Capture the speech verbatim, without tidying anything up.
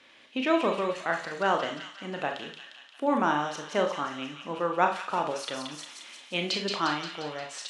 He drove over with Arthur Weldon, in the buggy, four miles of hill climbing over rough cobblestones into the pine forest.